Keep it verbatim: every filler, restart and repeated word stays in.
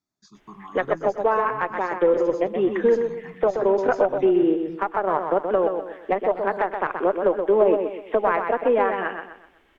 แล้วก็พบว่าอาการโดยรวมนั้นดีขึ้นทรงรู้พระองค์ดีพระประหลอดลดลงและทรงพระตรัสสะลดลงด้วยถวายพระกยาหาร